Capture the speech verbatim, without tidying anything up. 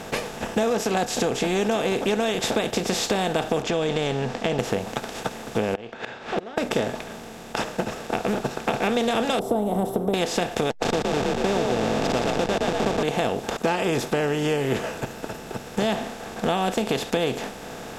No other lads talk to you. You're not, you're not expected to stand up or join in anything, really. I like it. I mean, I'm not saying it has to be a separate sort of building and stuff, but that would probably help. That is very you. Yeah, no, I think it's big.